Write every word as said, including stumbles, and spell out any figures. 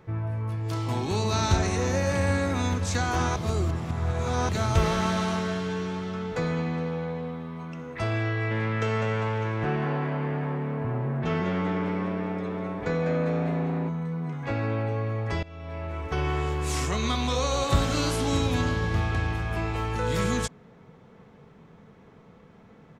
Oh, I am a child of God. From my mother's womb, you